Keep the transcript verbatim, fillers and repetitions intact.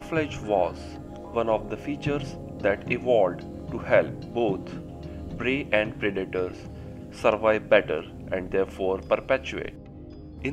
Camouflage was one of the features that evolved to help both prey and predators survive better and therefore perpetuate.